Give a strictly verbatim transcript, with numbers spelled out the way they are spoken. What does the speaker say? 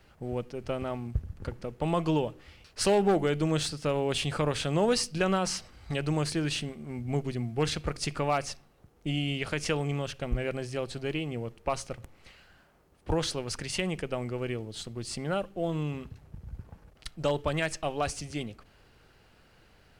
Вот, это нам как-то помогло. Слава Богу, я думаю, что это очень хорошая новость для нас. Я думаю, в следующем мы будем больше практиковать. И я хотел немножко, наверное, сделать ударение. Вот пастор в прошлое воскресенье, когда он говорил, вот, что будет семинар, он дал понять о власти денег.